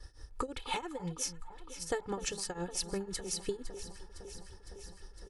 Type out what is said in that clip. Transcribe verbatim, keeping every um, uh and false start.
Good heavens, said Montresor, springing to his feet.